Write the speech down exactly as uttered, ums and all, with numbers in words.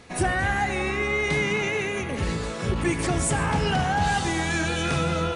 Because I love